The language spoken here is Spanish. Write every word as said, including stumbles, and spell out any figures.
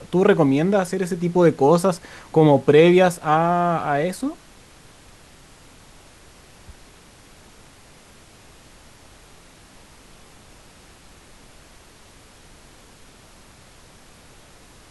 ¿Tú recomiendas hacer ese tipo de cosas como previas a, a eso?